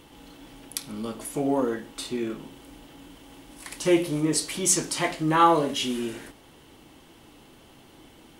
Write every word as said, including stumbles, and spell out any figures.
and look forward to taking this piece of technology